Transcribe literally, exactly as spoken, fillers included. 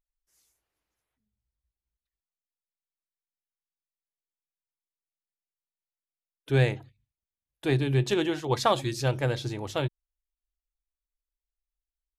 对对对对，这个就是我上学期上干的事情。我上学